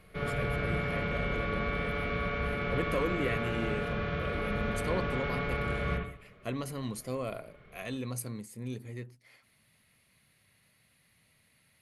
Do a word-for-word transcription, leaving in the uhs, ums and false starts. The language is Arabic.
مش خايف أي حاجة طب أنت قُل لي يعني طب يعني مستوى الطلاب عندك إيه؟ يعني هل مثلًا المستوى أقل مثلًا من السنين اللي فاتت؟